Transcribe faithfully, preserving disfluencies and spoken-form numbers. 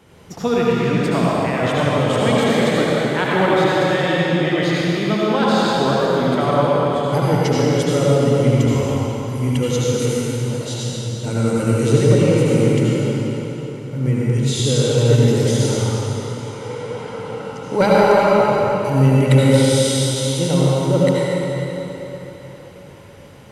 Included in Utah as one of those swing states, but after what he said today, he may receive even less support from Utah voters. I work tremendous problem in Utah. Utah's a different place. I don't know if there's anybody here from Utah. I mean, it's uh, interesting. Well, I mean, because, you know, look.